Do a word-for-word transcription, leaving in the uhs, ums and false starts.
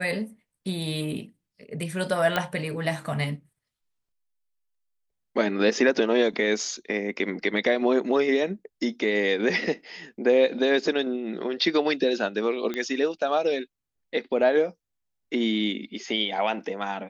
él y disfruto ver las películas con él. Bueno, decirle a tu novio que es eh, que, que me cae muy, muy bien y que de- de- debe ser un, un chico muy interesante, por- porque, si le gusta Marvel es por algo y, y sí, aguante Marvel.